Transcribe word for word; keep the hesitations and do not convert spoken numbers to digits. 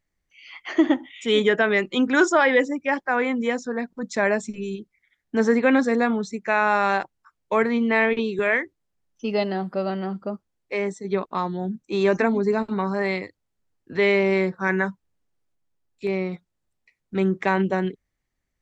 Sí, yo también. Incluso hay veces que hasta hoy en día suelo escuchar así, no sé si conoces la música Ordinary Girl, Sí, conozco, conozco. ese yo amo, y otras músicas más de, de Hannah que me encantan.